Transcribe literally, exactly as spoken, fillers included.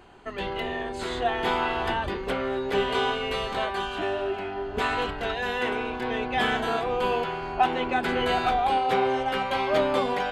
I think I tell you all that I know.